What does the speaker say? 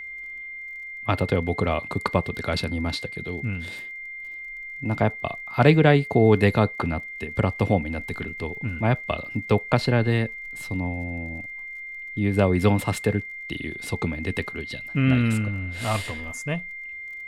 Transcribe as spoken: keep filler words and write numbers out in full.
まあ、例えば僕らクックパッドって会社にいましたけど、うん、なんかやっぱあれぐらいこうでかくなってプラットフォームになってくると、うんまあ、やっぱどっかしらでそのユーザーを依存させてるっていう側面出てくるじゃないですか。うんあると思いますね。